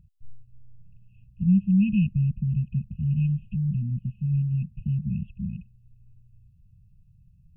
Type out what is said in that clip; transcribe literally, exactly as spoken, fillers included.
The most immediate byproduct of Canadian starting was the fine white plover spread.